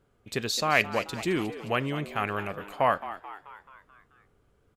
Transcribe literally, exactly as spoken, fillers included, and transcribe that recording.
to decide what to do when you encounter another car.